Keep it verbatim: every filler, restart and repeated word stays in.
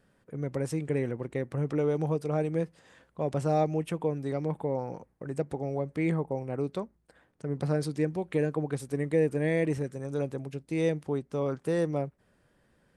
Me parece increíble porque, por ejemplo, vemos otros animes, como pasaba mucho con, digamos, con, ahorita po- con One Piece o con Naruto, también pasaba en su tiempo, que eran como que se tenían que detener y se detenían durante mucho tiempo y todo el tema.